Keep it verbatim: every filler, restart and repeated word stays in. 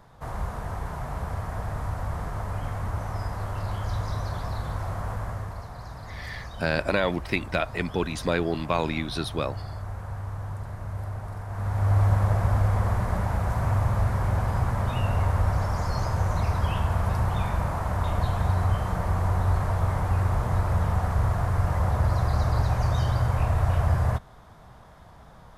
Uh, and I would think that embodies my own values as well.